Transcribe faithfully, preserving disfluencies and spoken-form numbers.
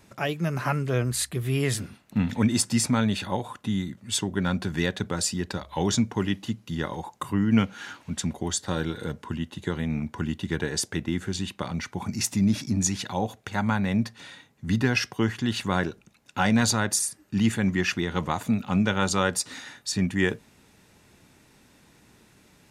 eigenen Handelns gewesen. Und ist diesmal nicht auch die sogenannte wertebasierte Außenpolitik, die ja auch Grüne und zum Großteil äh, Politikerinnen und Politiker der S P D für sich beanspruchen, ist die nicht in sich auch permanent widersprüchlich, weil einerseits liefern wir schwere Waffen, andererseits sind wir